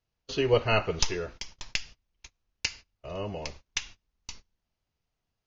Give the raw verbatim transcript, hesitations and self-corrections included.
see what happens here. Come on.